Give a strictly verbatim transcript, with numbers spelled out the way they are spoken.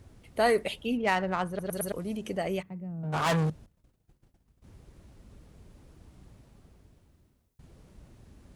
طيب احكي لي عن العذراء، قولي لي كده اي حاجة عنه.